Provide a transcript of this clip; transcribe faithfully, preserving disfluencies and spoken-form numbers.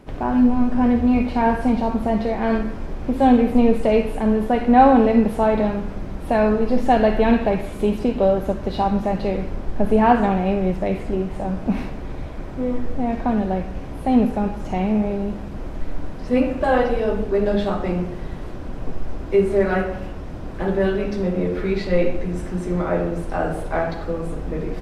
Ballymun, kind of near Charlestown Shopping Centre, and he's one of these new estates and there's like no one living beside him. So we just said like the only place he sees people is up the shopping centre because he has no neighbours basically. So yeah, yeah, kind of like same as going to town really. Do you think the idea of window shopping, is there like an ability to maybe appreciate these consumer items as articles of maybe